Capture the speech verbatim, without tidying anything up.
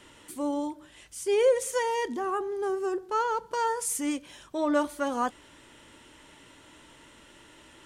Faux. Si ces dames ne veulent pas passer, on leur fera